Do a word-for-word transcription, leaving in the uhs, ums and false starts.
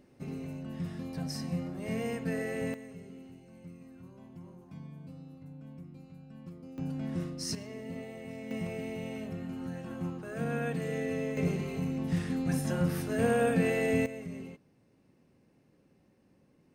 Don't see me, babe. Sing, little birdie, with the flurry.